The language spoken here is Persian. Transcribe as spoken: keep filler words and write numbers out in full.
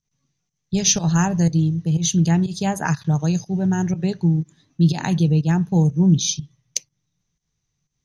یه شوهر داریم بهش میگم یکی از اخلاقای خوب من رو بگو، میگه اگه بگم پررو میشی.